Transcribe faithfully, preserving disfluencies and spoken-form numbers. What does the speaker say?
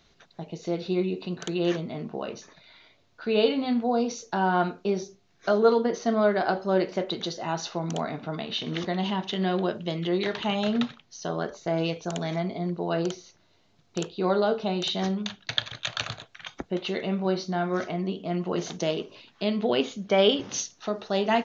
Like I said, here you can create an invoice. Create an invoice um, is a little bit similar to upload, except it just asks for more information. You're going to have to know what vendor you're paying. So let's say it's a linen invoice. Pick your location, put your invoice number and the invoice date. Invoice dates for Play-Dih